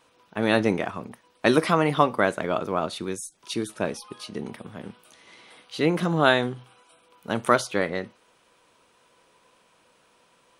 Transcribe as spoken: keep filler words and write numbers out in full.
I mean, I didn't get a honk. I look how many honk rares I got as well. She was she was close, but she didn't come home. She didn't come home. I'm frustrated.